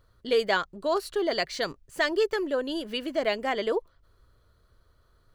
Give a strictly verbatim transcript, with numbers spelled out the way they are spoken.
లేదా గోష్ఠుల లక్ష్యం సంగీతంలోని వివిధ రంగాలలో